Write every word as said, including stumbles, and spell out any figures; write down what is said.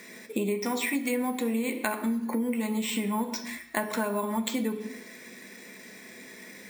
Il est ensuite démantelé à Hong Kong l'année suivante, après avoir manqué de